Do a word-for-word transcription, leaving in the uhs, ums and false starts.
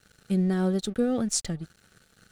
And now, little girl, and study.